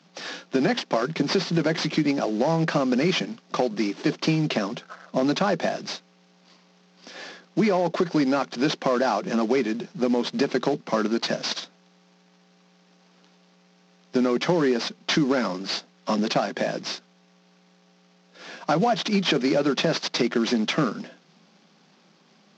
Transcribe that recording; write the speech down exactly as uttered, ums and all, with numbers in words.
The next part consisted of executing a long combination, called the fifteen count, on the tie pads. We all quickly knocked this part out and awaited the most difficult part of the test. The notorious two rounds on the tie pads. I watched each of the other test takers in turn.